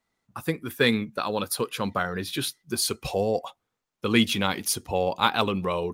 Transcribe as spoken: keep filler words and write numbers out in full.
I think the thing that I want to touch on, Baron, is just the support, the Leeds United support at Ellen Road.